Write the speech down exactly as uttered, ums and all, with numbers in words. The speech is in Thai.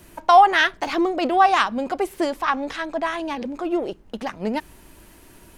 โต้นะแต่ถ้ามึงไปด้วยอ่ะมึงก็ไปซื้อฟาร์มข้างๆก็ได้ไงแล้วมึงก็อยู่อีกอีกหลังนึงอ่ะ